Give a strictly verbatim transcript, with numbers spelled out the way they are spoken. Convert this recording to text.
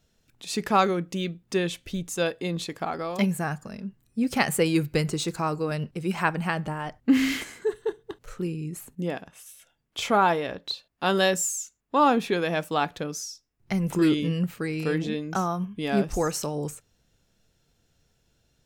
Chicago deep dish pizza in Chicago. Exactly. You can't say you've been to Chicago and if you haven't had that, please. Yes. Try it. Unless, well, I'm sure they have lactose and gluten-free versions. Um, yes. You poor souls.